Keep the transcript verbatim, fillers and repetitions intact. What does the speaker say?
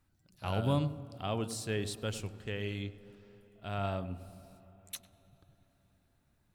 Album? Uh, I would say Special K. Um,